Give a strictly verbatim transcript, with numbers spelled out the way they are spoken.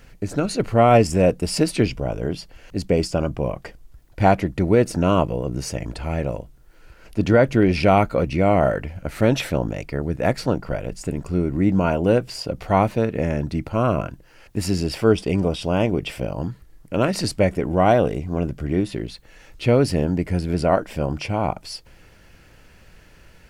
It's no surprise that The Sisters Brothers is based on a book, Patrick DeWitt's novel of the same title. The director is Jacques Audiard, a French filmmaker with excellent credits that include Read My Lips, A Prophet, and Dupin. This is his first English-language film, and I suspect that Riley, one of the producers, chose him because of his art film chops.